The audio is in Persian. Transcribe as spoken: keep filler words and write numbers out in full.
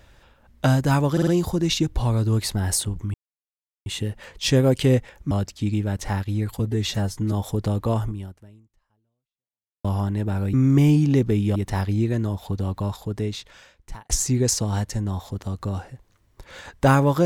در واقع این خودش یه پارادوکس محسوب میشه، چرا که یادگیری و تغییر خودش از ناخودآگاه میاد و این تلاش برای میل به یه تغییر ناخودآگاه خودش تأثیر ساحت ناخودآگاهه. در واقع